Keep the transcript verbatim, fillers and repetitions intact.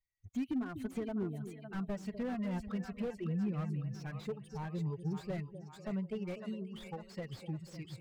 Dikemar fortæller mere. Ambassadørerne er principielt enige om en sanktionspakke mod Rusland som en del af E U's fortsatte støtte til